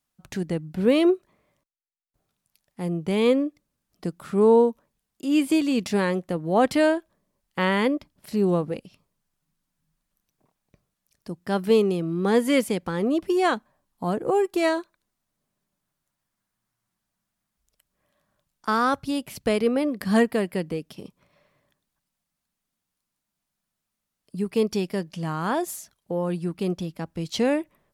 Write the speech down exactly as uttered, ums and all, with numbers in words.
to the brim, and then the crow easily drank the water and flew away. तो कौवे ने मजे से पानी पिया और उड़ गया. आप ये एक्सपेरिमेंट घर कर कर देखें. You can take a glass or you can take a pitcher